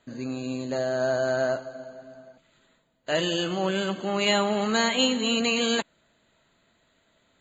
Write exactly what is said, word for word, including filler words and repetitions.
الملك يومئذ